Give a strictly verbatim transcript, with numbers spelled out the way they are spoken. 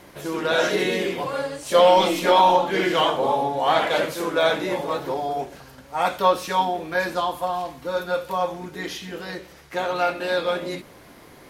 Sous la livre, science du jambon, à quatre sous la livre don. Attention mes enfants de ne pas vous déchirer, car la mère nie